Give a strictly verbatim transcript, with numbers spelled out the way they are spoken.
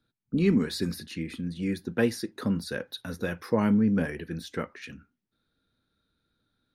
Numerous institutions use the basic concept as their primary mode of instruction.